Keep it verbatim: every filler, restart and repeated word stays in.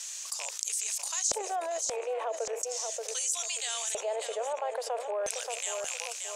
If you have questions on this, you need help with this, please let me know. And again, if you don't have Microsoft Word, let me know and we'll